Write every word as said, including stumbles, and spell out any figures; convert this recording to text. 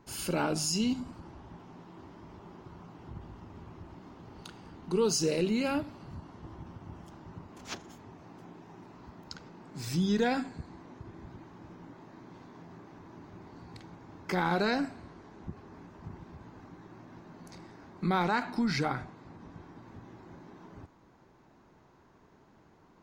frase, groselha, vira, cara, maracujá.